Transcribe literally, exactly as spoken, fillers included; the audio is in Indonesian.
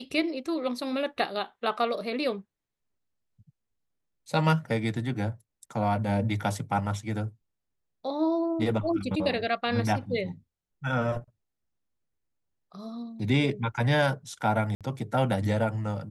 oksigen itu langsung meledak, Kak. Lah kalau helium? Sama kayak gitu juga. Kalau ada dikasih panas gitu, Oh, dia oh bakal jadi gara-gara panas meledak itu gitu. ya? Nah, Oh, jadi makanya sekarang itu kita udah jarang ne-